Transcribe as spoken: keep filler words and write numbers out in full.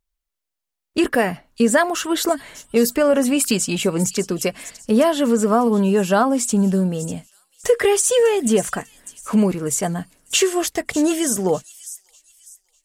Ирка и замуж вышла, и успела развестись еще в институте. Я же вызывала у нее жалость и недоумение. «Ты красивая девка!» — хмурилась она. «Чего ж так не везло?»